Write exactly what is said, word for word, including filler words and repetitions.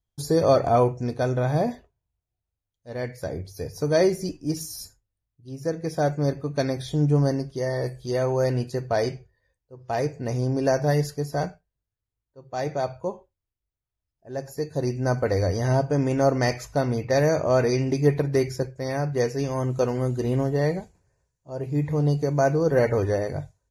से और आउट निकल रहा है रेड साइड से। सो गाइस इस गीजर के साथ मेरे को कनेक्शन जो मैंने किया है किया हुआ है नीचे पाइप, तो पाइप नहीं मिला था इसके साथ, तो पाइप आपको अलग से खरीदना पड़ेगा। यहाँ पे मिन और मैक्स का मीटर है और इंडिकेटर देख सकते हैं आप, जैसे ही ऑन करूंगा ग्रीन हो जाएगा और हीट होने के बाद वो रेड हो जाएगा।